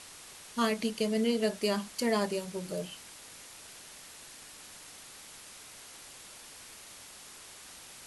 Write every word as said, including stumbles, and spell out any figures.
हाँ ठीक है, मैंने रख दिया, चढ़ा दिया कुकर।